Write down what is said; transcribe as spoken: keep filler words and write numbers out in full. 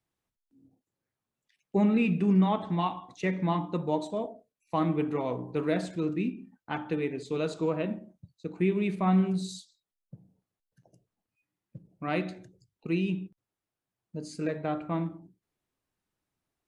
Only do not mark, check mark the box for fund withdrawal. The rest will be activated. So let's go ahead. So query funds, right? Three. Let's select that one.